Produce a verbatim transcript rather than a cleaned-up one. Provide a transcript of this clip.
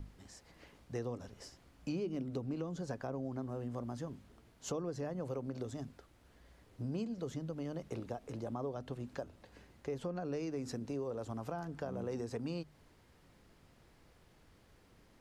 de dólares. Y en el dos mil once sacaron una nueva información. Solo ese año fueron mil doscientos. mil doscientos millones el, el llamado gasto fiscal, que son la ley de incentivo de la zona franca, la ley de semillas.